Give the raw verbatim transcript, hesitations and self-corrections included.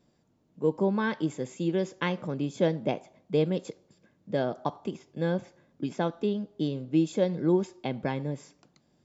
glaucoma is a serious eye condition that damage the optic nerve resulting in vision loss and blindness